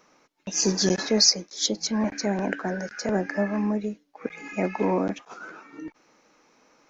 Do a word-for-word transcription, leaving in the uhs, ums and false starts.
Iki gihe cyose igice kimwe cy'Abanyarwanda cyabaga muri kure ya Guhora